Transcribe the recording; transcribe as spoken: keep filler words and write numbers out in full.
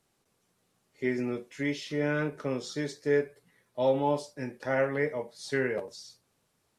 His nutrition consisted almost entirely of cereals.